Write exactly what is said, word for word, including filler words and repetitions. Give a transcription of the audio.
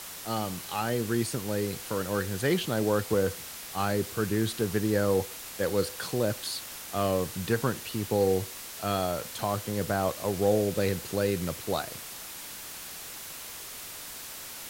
Um, I recently, for an organization I work with, I produced a video that was clips of different people uh, talking about a role they had played in a play.